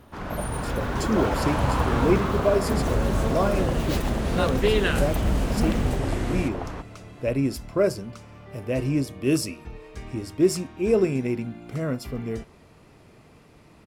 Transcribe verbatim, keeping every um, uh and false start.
Step two of Satan's related devices are the lion that Satan is real, that he is present, and that he is busy. He is busy alienating parents from their